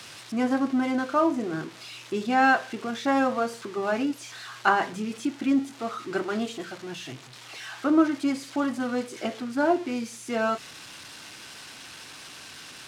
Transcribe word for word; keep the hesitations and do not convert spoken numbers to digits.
Меня зовут Марина Калдина, и я приглашаю вас говорить о девяти принципах гармоничных отношений. Вы можете использовать эту запись